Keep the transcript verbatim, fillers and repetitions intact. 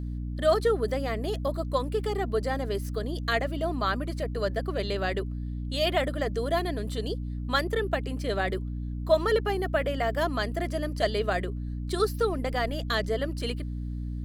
రోజూ ఉదయాన్నే ఒక కొంకికర్ర భుజాన వేసుకుని అడవిలో మామిడిచెట్టు వద్దకు వెళ్ళేవాడు. ఏడడుగుల దూరాన నుంచుని మంత్రం పఠించేవాడు. కొమ్మలపైన పడేలాగా మంత్రజలం చల్లేవాడు. చూస్తూ ఉండగానే ఆ జలం చిలికి